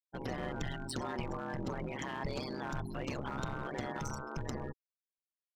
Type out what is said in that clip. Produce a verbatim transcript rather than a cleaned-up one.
Been twenty-one when you're had enough, are you honest?